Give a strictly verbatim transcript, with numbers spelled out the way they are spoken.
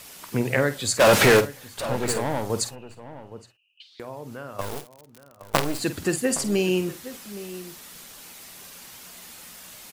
I mean, Eric just got up here, told us all what's what's we all know. Are we, does this mean?